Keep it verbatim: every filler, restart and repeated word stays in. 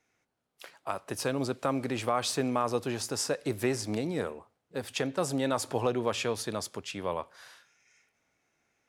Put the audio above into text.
A teď se jenom zeptám, když váš syn má za to, že jste se i vy změnil, v čem ta změna z pohledu vašeho syna spočívala?